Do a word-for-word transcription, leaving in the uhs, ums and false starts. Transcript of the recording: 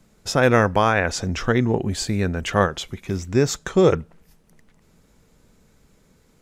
cite our bias and trade what we see in the charts, because this could